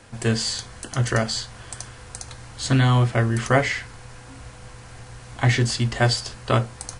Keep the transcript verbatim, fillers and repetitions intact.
this address. So now if I refresh, I should see test dot